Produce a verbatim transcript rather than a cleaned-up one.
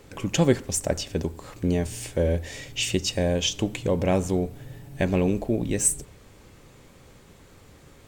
kluczowych postaci według mnie w świecie sztuki, obrazu, malunku jest